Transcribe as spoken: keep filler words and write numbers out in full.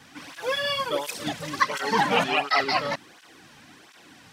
Don't sleep in the fire.